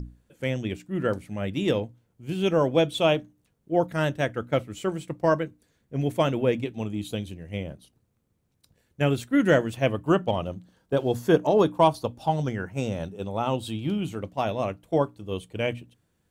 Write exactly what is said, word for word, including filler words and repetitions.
a family of screwdrivers from Ideal, visit our website or contact our customer service department, and we'll find a way to get one of these things in your hands. Now, the screwdrivers have a grip on them that will fit all the way across the palm of your hand and allows the user to apply a lot of torque to those connections.